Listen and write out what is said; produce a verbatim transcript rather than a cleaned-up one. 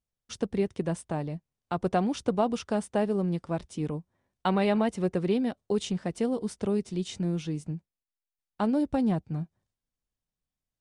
что предки достали, а потому что бабушка оставила мне квартиру, а моя мать в это время очень хотела устроить личную жизнь. Оно и понятно.